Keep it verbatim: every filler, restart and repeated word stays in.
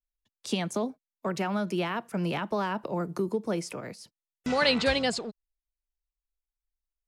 cancel, or download the app from the Apple app or Google Play stores. Morning, joining us